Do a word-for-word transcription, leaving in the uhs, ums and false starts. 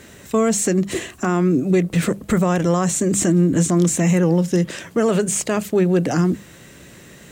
for us, and um, we'd pr- provide a licence, and as long as they had all of the relevant stuff, we would um,